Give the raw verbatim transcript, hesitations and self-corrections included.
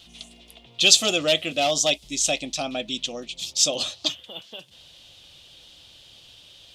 Just for the record, that was like the second time I beat George, so...